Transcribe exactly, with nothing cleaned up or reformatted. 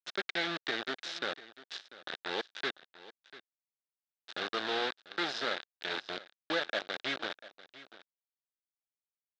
became David's servant and Lord favored. So the Lord preserved David wherever he went.